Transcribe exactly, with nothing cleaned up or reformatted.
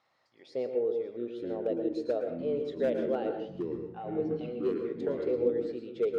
your samples, your loops, and all that good stuff in Scratch Live uh, with and get your turntable or your C D J